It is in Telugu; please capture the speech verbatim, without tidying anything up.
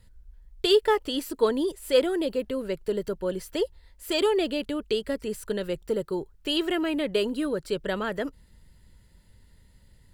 టీకా తీసుకోని సెరోనెగేటివ్ వ్యక్తులతో పోలిస్తే సెరోనెగేటివ్ టీకా తీసుకున్న వ్యక్తులకు తీవ్రమైన డెంగ్యూ వచ్చే ప్రమాదం